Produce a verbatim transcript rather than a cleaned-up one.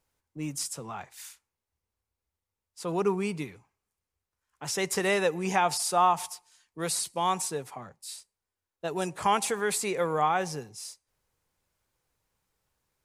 leads to life. So what do we do? I say today that we have soft, responsive hearts, that when controversy arises,